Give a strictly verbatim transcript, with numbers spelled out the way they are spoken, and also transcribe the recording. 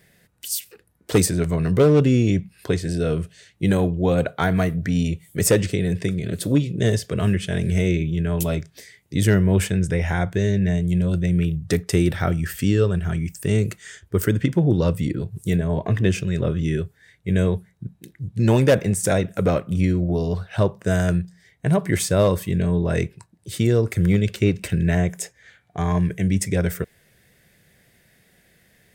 places of vulnerability, places of, you know, what I might be miseducated and thinking it's weakness, but understanding, hey, you know, like these are emotions, they happen, and, you know, they may dictate how you feel and how you think. But for the people who love you, you know, unconditionally love you, you know, knowing that insight about you will help them and help yourself, you know, like heal, communicate, connect, um, and be together for